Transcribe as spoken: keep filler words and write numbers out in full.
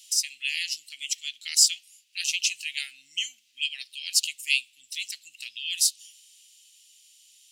Assembleia, juntamente com a educação, para a gente entregar mil laboratórios, que vem com trinta computadores,